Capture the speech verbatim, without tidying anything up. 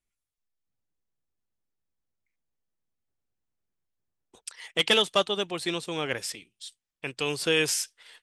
Es que los patos de por sí no son agresivos. Entonces,